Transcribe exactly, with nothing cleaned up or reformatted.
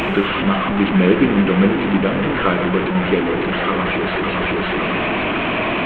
Das machen sich Melvin und Dominik die Gedanken gerade über den Dialog des Pfarrers Justus.